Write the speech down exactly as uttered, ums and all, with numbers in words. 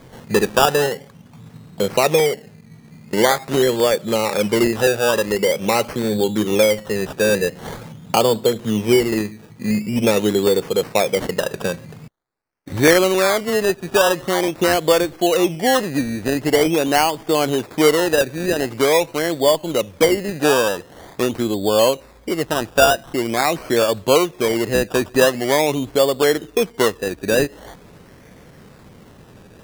But if I don't, if I don't lock in right now and believe wholeheartedly that my team will be the last team standing, I don't think you really, you're not really ready for the fight that's about to come. Jalen Ramsey initially started training camp, but it's for a good reason. Today he announced on his Twitter that he and his girlfriend welcomed a baby girl into the world. He just on thought to now share a birthday with head coach Jack Marone, who celebrated his birthday today.